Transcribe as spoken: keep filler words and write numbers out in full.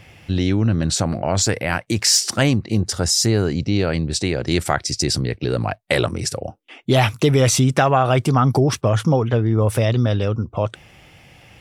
levende, men som også er ekstremt interesseret i det at investere, og det er faktisk det, som jeg glæder mig allermest over. Ja, det vil jeg sige. Der var rigtig mange gode spørgsmål, da vi var færdige med at lave den pod.